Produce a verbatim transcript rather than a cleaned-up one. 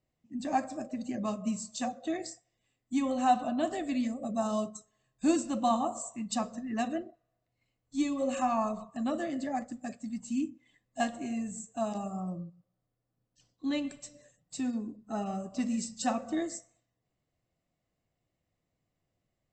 interactive activity about these chapters. You will have another video about who's the boss in chapter eleven. You will have another interactive activity that is um, linked to, uh, to these chapters.